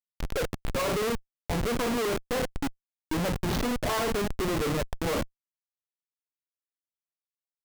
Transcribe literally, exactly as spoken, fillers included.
Nowadays, everybody expects you have to see all things to the network.